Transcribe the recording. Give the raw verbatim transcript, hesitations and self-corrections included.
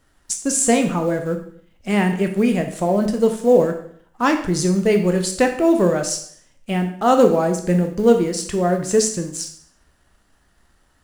It's the same, however, and if we had fallen to the floor, I presume they would have stepped over us, and otherwise been oblivious to our existence.